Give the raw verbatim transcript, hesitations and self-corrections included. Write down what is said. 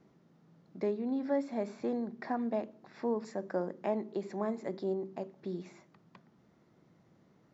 the universe has since come back full circle and is once again at peace